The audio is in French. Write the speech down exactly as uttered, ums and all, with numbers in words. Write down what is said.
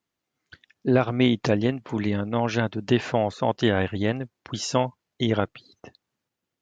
L'armée italienne voulait un engin de défense anti-aérienne puissant et rapide.